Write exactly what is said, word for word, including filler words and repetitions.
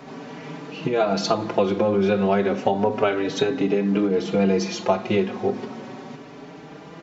Here are some possible reasons why the former Prime Minister didn't do as well as his party had hoped.